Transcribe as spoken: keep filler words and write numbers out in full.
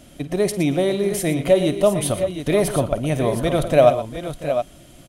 Tres niveles en calle Thompson. Tres compañías de bomberos trabajando.